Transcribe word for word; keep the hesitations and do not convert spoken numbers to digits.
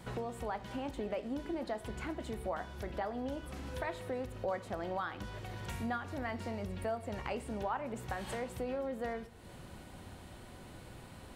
We'll select pantry that you can adjust the temperature for, for deli meats, fresh fruits, or chilling wine. Not to mention its built-in ice and water dispenser, so you'll reserve